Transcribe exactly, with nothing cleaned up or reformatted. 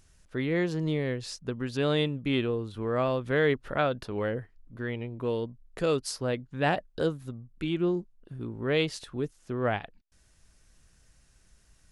For years and years, the Brazilian Beatles were all very proud to wear green and gold coats like that of the beetle who raced with the rat.